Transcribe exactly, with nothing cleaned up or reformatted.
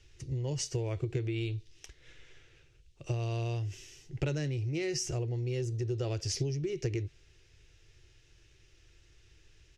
množstvo ako keby uh, predajných miest alebo miest, kde dodávate služby, tak je